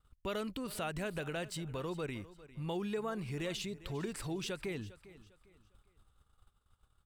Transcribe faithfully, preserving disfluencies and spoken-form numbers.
परंतु साध्या दगडाची बरोबरी मौल्यवान हिऱ्याशी थोडीच होऊ शकेल.